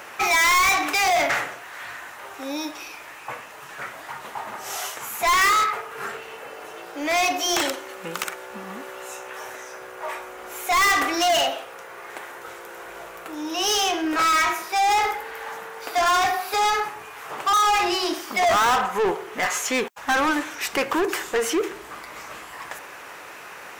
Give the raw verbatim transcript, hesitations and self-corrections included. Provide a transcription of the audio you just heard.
Samedi. Sablé. Limace. Sauce. Police. Bravo, merci. Allons, je t'écoute, vas-y.